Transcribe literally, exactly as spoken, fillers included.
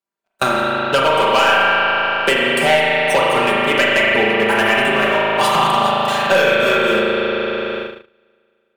แล้วปรากฏว่าเป็นแค่คนคนหนึ่งที่ไปแต่งตัวเป็นพนักงานที่ถูกไล่ออกเออเออเออ